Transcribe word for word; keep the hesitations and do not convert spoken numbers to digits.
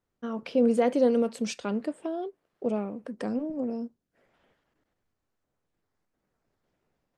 Ah, okay. Und wie seid ihr dann immer zum Strand gefahren? Oder gegangen, oder?